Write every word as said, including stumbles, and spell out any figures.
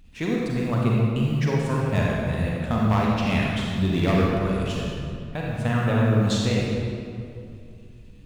She looked to me like an angel from heaven that had come by chance into the other place and hadn't found out her mistake.